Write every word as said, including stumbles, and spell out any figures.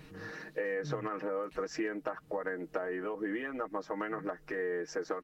Eh, son alrededor de trescientas cuarenta y dos viviendas más o menos las que se son